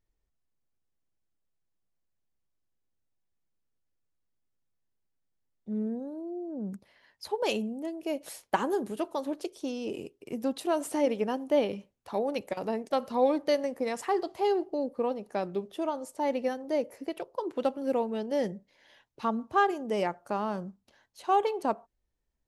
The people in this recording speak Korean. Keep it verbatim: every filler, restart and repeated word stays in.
음, 섬에 있는 게 나는 무조건 솔직히 노출한 스타일이긴 한데 더우니까 난 일단 더울 때는 그냥 살도 태우고 그러니까 노출한 스타일이긴 한데 그게 조금 부담스러우면은 반팔인데 약간 셔링